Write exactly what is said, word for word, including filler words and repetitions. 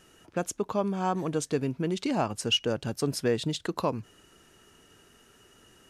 Platz bekommen haben und dass der Wind mir nicht die Haare zerstört hat, sonst wäre ich nicht gekommen.